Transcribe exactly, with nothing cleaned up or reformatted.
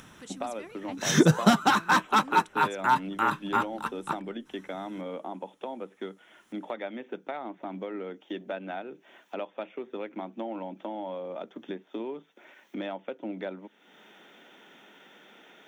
parle, est-ce que j'en parle pas? C'est un niveau de violence symbolique qui est quand même euh, important, parce que une croix gammée, c'est pas un symbole qui est banal. Alors facho, c'est vrai que maintenant on l'entend euh, à toutes les sauces, mais en fait on galvaudise